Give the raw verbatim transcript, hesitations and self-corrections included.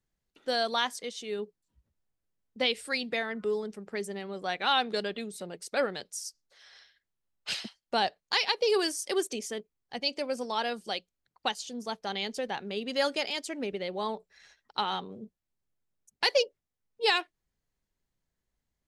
the last issue, they freed Baron Boolin from prison and was like, I'm gonna do some experiments. But I, I think it was it was decent. I think there was a lot of like questions left unanswered that maybe they'll get answered, maybe they won't. Um, I think, yeah.